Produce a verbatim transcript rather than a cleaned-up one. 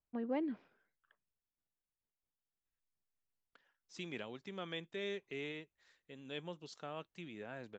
Muy bueno. Sí, mira, últimamente eh, en- hemos buscado actividades,